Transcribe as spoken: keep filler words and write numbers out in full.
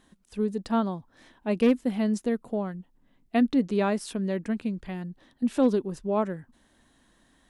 through the tunnel. I gave the hens their corn, emptied the ice from their drinking pan, and filled it with water.